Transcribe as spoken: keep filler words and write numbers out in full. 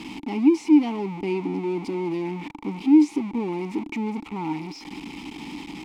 Now you see that old babe in the woods over there? Well, he's the boy that drew the prize.